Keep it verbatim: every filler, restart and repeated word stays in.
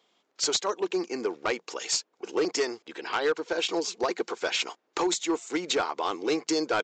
So start looking in the right place. With LinkedIn, you can hire professionals like a professional. Post your free job on linkedin dot